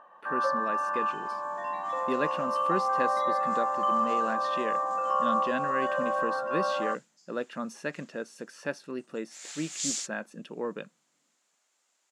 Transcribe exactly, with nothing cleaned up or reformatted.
personalized schedules. The Electron's first test was conducted in May last year, and on January twenty-first of this year, Electron's second test successfully placed three CubeSats into orbit.